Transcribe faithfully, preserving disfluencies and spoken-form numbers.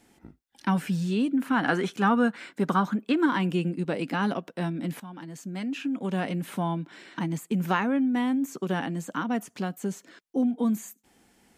Auf jeden Fall. Also ich glaube, wir brauchen immer ein Gegenüber, egal ob ähm, in Form eines Menschen oder in Form eines Environments oder eines Arbeitsplatzes, um uns